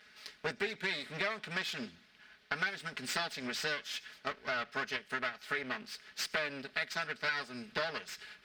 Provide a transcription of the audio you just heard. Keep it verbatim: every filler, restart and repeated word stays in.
With B P, you can go and commission a management consulting research uh, project for about three months, spend X hundred thousand dollars